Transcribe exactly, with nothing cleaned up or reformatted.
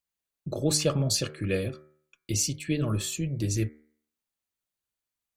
Grossièrement circulaire, est située dans le sud des Épaules.